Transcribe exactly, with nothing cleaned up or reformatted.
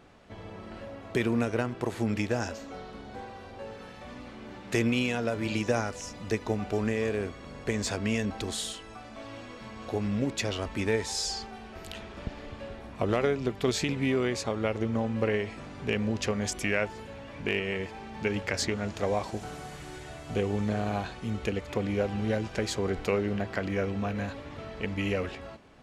pero una gran profundidad. Tenía la habilidad de componer pensamientos con mucha rapidez. Hablar del doctor Silvio es hablar de un hombre de mucha honestidad, de dedicación al trabajo, de una intelectualidad muy alta y sobre todo de una calidad humana envidiable.